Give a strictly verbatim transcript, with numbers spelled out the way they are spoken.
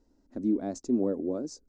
Have you asked him where it was?